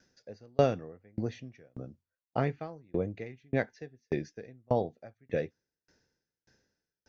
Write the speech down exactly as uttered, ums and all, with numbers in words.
As a learner of English and German, I value engaging activities that involve everyday